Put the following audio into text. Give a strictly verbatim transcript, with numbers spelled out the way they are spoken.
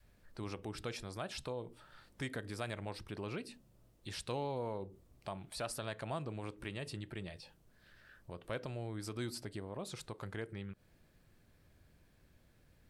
Ты уже будешь точно знать, что ты как дизайнер можешь предложить, и что там вся остальная команда может принять и не принять. Вот, поэтому и задаются такие вопросы, что конкретно именно